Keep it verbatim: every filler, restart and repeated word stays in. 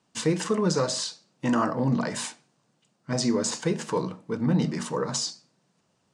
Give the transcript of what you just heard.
faithful with us in our own life, as he was faithful with many before us.